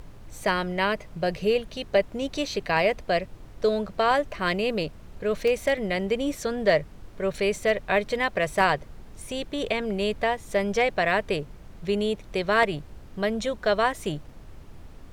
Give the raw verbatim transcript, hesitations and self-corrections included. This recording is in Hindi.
सामनाथ बघेल की पत्नी की शिकायत पर, तोंगपाल थाने में, प्रोफ़ेसर नंदिनी सुंदर, प्रोफ़ेसर अर्चना प्रसाद, सीपीएम नेता संजय पराते, विनीत तिवारी, मंजू कवासी,